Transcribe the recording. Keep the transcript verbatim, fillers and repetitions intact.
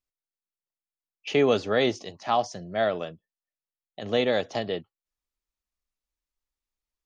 She was raised in Towson, Maryland, and later attended